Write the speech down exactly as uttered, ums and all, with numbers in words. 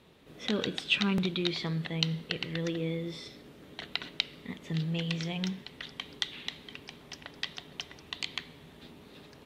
So it's trying to do something. It really is. That's amazing.